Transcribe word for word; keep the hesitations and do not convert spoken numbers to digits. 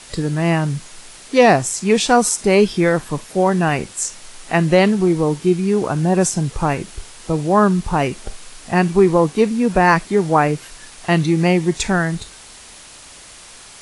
To the man, "Yes, you shall stay here for four nights, and then we will give you a medicine pipe, the worm pipe, and we will give you back your wife, and you may return